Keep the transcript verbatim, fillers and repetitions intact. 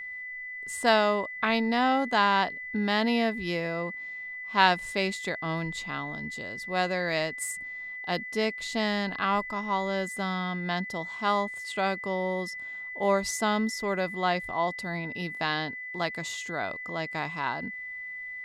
So I know that many of you have faced your own challenges, whether it's addiction, alcoholism, mental health struggles, or some sort of life-altering event like a stroke like I had.